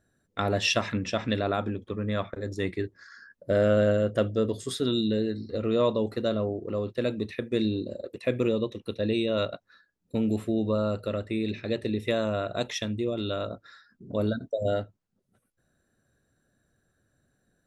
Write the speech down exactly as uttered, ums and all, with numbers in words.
على الشحن، شحن الالعاب الالكترونيه وحاجات زي كده. آه طب بخصوص ال- ال- الرياضه وكده، لو لو قلت لك بتحب ال... بتحب الرياضات القتاليه، كونج فو بقى، كاراتيه، الحاجات اللي فيها اكشن دي، ولا ولا انت؟